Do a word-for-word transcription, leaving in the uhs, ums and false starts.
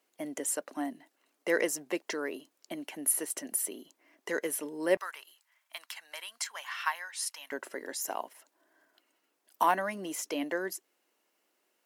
in discipline. There is victory in consistency. There is liberty in committing to a higher standard for yourself. Honoring these standards